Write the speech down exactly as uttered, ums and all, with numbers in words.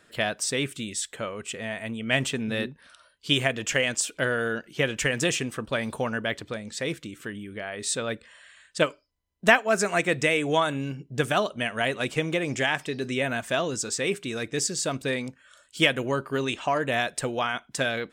Cat safeties coach, and, and you mentioned that mm-hmm. he had to trans or he had to transition from playing cornerback to playing safety for you guys. So like, so that wasn't like a day one development, right? Like him getting drafted to the N F L as a safety, like this is something he had to work really hard at to want to